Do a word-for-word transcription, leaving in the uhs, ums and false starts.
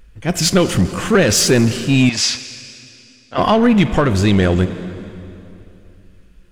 I got this note from Chris, and he's... I'll read you part of his email.